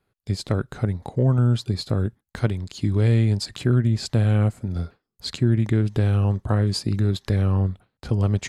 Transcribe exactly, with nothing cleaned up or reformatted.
They start cutting corners. They start cutting Q A and security staff, and the security goes down, privacy goes down, telemetry